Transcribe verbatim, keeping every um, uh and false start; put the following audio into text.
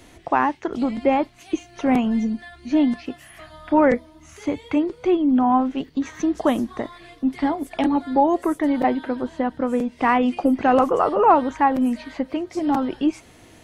quatro do Death Stranding, gente, por setenta e nove reais e cinquenta centavos. Então, é uma boa oportunidade para você aproveitar e comprar logo, logo, logo, sabe, gente? setenta e nove reais e